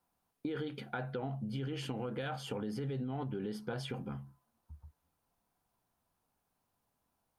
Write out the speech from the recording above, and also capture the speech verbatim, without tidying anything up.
Éric Hattan dirige son regard sur les événements de l'espace urbain.